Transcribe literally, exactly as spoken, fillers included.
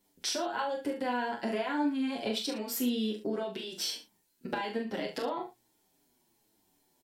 Čo ale teda reálne ešte musí urobiť Biden preto,